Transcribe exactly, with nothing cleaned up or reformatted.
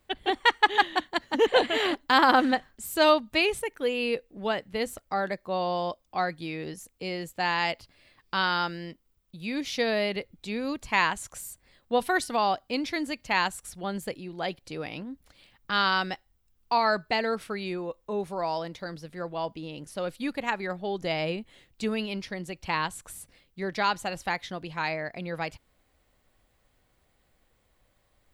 um, so basically what this article argues is that um, you should do tasks. Well, first of all, intrinsic tasks, ones that you like doing, um, are better for you overall in terms of your well-being. So if you could have your whole day doing intrinsic tasks, your job satisfaction will be higher and your vitality